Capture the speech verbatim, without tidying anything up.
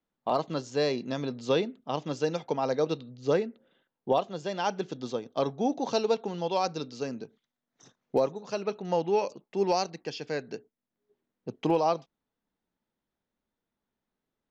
عرفنا ازاي نعمل الديزاين، عرفنا ازاي نحكم على جودة الديزاين، وعرفنا ازاي نعدل في الديزاين. ارجوكم خلوا بالكم من موضوع عدل الديزاين ده، وارجوكم خلوا بالكم من موضوع طول وعرض الكشافات ده. الطول والعرض